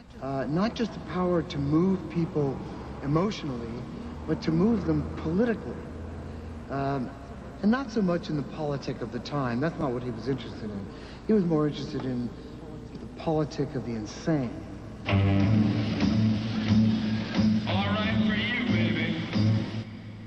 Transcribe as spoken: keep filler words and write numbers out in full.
Uh, not just the power to move people emotionally, but to move them politically. Um, and not so much in the politic of the time. That's not what he was interested in. He was more interested in the politic of the insane. All right for you, baby.